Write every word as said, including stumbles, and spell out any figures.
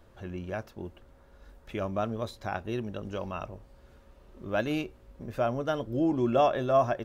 اهلیت بود، پیامبر می‌خواست تغییر میداد جامعه رو، ولی میفرمودن قولوا لا اله